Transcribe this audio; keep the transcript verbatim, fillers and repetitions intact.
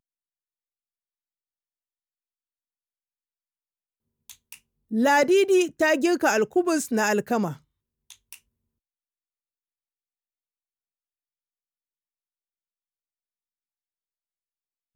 Ladidi ta girka alkubus na alkama.